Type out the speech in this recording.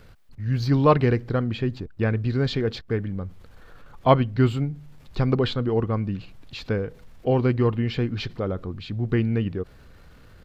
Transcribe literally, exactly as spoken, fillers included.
yüzyıllar gerektiren bir şey ki. Yani birine şey açıklayabilmen. Abi gözün kendi başına bir organ değil. İşte orada gördüğün şey ışıkla alakalı bir şey. Bu beynine gidiyor.